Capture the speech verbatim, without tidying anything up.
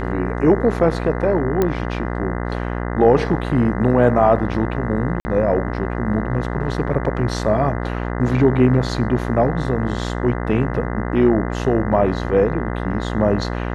Eu confesso que até hoje, tipo, lógico que não é nada de outro mundo, né, algo de outro mundo, mas quando você para pra pensar, um videogame assim do final dos anos oitenta, eu sou mais velho do que isso, mas